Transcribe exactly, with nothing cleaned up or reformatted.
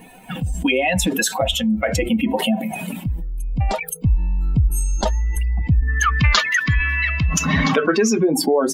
We answered this question by taking people camping. The participants wore